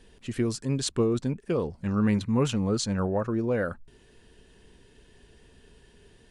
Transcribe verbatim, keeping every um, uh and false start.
She feels indisposed and ill and remains motionless in her watery lair.